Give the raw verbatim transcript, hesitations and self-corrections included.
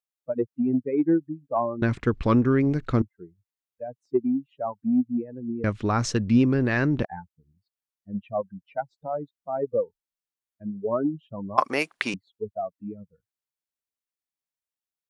But if the invader be gone after plundering the country, that city shall be the enemy of Lacedaemon and Athens, and shall be chastised by both, and one shall not make peace without the other.